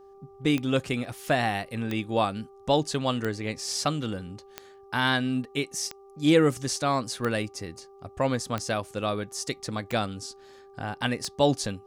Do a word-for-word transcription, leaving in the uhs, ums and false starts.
big-looking affair in League One. Bolton Wanderers against Sunderland, and it's Year of the Stance related. I promised myself that I would stick to my guns, uh, and it's Bolton